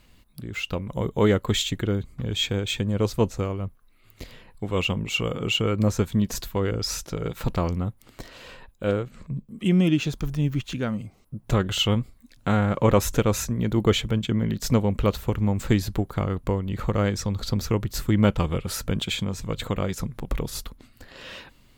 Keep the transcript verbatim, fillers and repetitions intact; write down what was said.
Już tam o, o jakości gry się, się nie rozwodzę, ale uważam, że, że nazewnictwo jest fatalne. I myli się z pewnymi wyścigami. Także. E, oraz teraz niedługo się będzie mylić z nową platformą Facebooka, bo oni Horizon chcą zrobić swój metaverse. Będzie się nazywać Horizon po prostu.